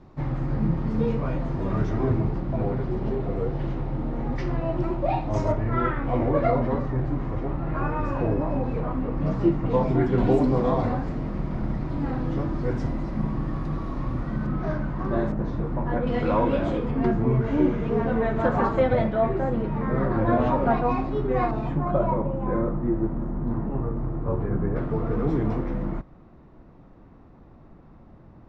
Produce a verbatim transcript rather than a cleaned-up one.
Warum mit dem Boden rein? Schon? Jetzt. Das ist das Schiff von Blau. Das ist Feriendorf da, die Schuhkartons. Schuhkartons, ja, die sitzen. Aber der wäre doch der Unge.